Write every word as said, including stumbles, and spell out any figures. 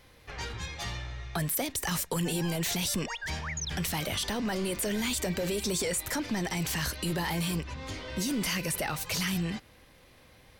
Und selbst auf unebenen Flächen. Und weil der Staubmagnet so leicht und beweglich ist, kommt man einfach überall hin. Jeden Tag ist er auf kleinen